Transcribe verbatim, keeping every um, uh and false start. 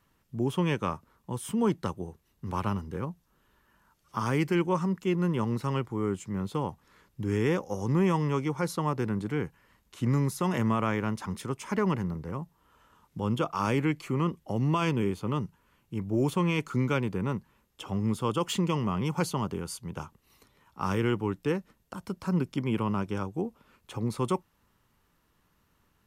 모성애가 어, 숨어 있다고 말하는데요. 아이들과 함께 있는 영상을 보여주면서 뇌의 어느 영역이 활성화되는지를 기능성 엠알아이란 장치로 촬영을 했는데요. 먼저 아이를 키우는 엄마의 뇌에서는 이 모성애의 근간이 되는 정서적 신경망이 활성화되었습니다. 아이를 볼 때 따뜻한 느낌이 일어나게 하고 정서적